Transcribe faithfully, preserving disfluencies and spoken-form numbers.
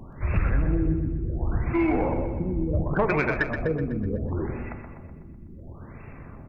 Totally